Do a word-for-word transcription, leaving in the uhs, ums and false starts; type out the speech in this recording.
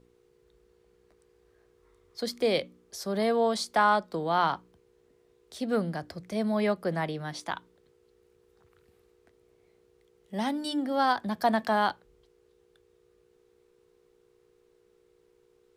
そしてそれをした後は気分がとても良くなりました。ランニングはなかなか